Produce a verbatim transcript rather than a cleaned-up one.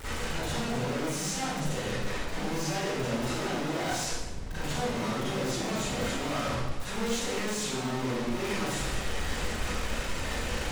which the instrument will be